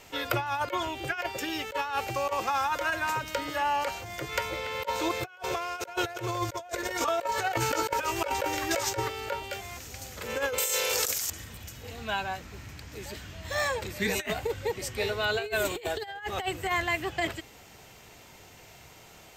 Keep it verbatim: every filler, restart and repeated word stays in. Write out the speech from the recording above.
दारू का ठीका तोहार आखिया तू तो मार ले लू गोली होते कमटिया महाराज इसके लिए अलग अलग कैसे अलग